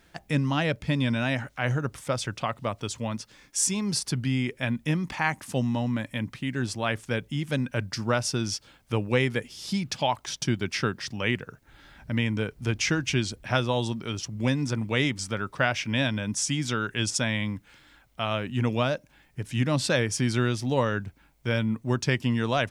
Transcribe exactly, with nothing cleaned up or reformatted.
in my opinion, and I, I heard a professor talk about this once, seems to be an impactful moment in Peter's life that even addresses the way that he talks to the church later. I mean, the, the church is, has all those winds and waves that are crashing in, and Caesar is saying, uh, you know what? If you don't say Caesar is Lord, then we're taking your life.